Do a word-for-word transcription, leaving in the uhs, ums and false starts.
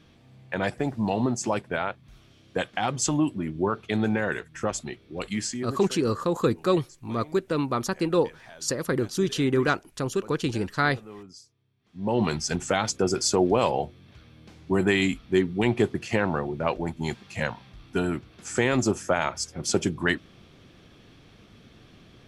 And I think moments like that that absolutely work in the narrative. Trust me, what you see in the Không chỉ ở khâu khởi công mà quyết tâm bám sát tiến độ sẽ phải được duy trì đều đặn trong suốt quá trình triển khai. Moments and Fast does it so well where they they wink at the camera without winking at the camera. The fans of Fast have such a great